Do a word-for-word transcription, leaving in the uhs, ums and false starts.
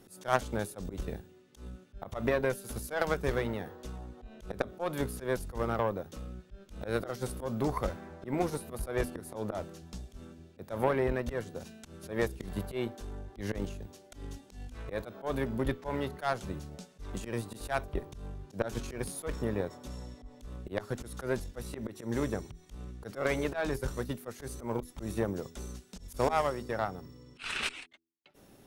страшное событие. А победа СССР в этой войне – это подвиг советского народа. Это торжество духа и мужества советских солдат. Это воля и надежда советских детей и женщин. И этот подвиг будет помнить каждый, и через десятки, и даже через сотни лет. И я хочу сказать спасибо тем людям, которые не дали захватить фашистам русскую землю. Слава ветеранам!